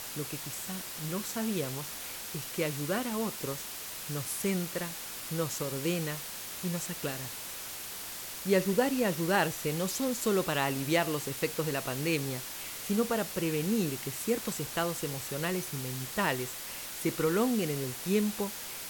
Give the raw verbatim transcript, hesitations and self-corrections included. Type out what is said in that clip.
Lo que quizá no sabíamos es que ayudar a otros nos centra, nos ordena y nos aclara. Y ayudar y ayudarse no son solo para aliviar los efectos de la pandemia, sino para prevenir que ciertos estados emocionales y mentales se prolonguen en el tiempo